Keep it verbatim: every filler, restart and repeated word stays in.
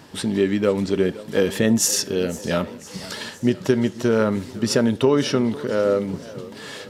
Sind wir wieder unsere äh, Fans äh, ja, mit, mit äh, ein bisschen Enttäuschung äh,